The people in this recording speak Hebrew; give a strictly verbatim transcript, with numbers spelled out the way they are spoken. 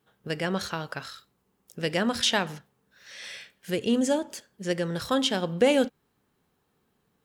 וגם אחר כך, וגם עכשיו. ועם זאת, זה גם נכון שהרבה יותר